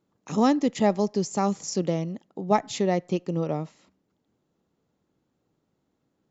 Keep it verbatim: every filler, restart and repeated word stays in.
I want to travel to South Sudan what should I take note of